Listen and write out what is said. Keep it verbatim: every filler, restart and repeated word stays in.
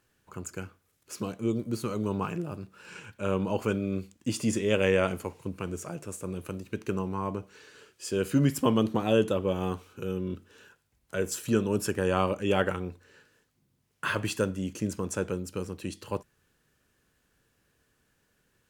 Ganz geil. Müssen wir, irgend, müssen wir irgendwann mal einladen. Ähm, auch wenn ich diese Ära ja einfach aufgrund meines Alters dann einfach nicht mitgenommen habe. Ich äh, fühle mich zwar manchmal alt, aber ähm, als vierundneunziger Jahr, Jahrgang habe ich dann die Klinsmann-Zeit bei den Spurs natürlich trotzdem